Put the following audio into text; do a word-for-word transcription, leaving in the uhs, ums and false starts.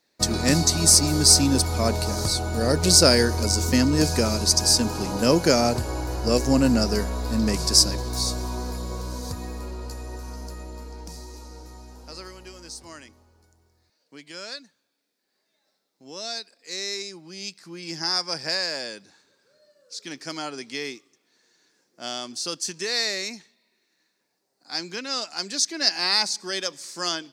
To N T C Massena's podcast, where our desire as the family of God is to simply know God, love one another, and make disciples. How's everyone doing this morning? We good? What a week we have ahead. It's going to come out of the gate. Um, so today, I'm gonna, I'm just going to ask right up front,